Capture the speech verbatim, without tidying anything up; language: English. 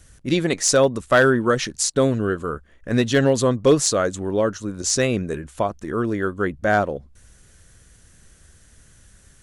It even excelled the fiery rush at Stone River, and the generals on both sides were largely the same that had fought the earlier great battle.